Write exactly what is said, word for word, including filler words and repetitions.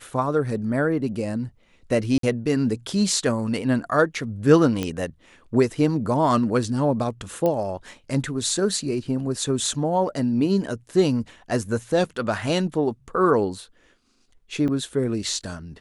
father had married again, that he had been the keystone in an arch of villainy that, with him gone, was now about to fall, and to associate him with so small and mean a thing as the theft of a handful of pearls. She was fairly stunned.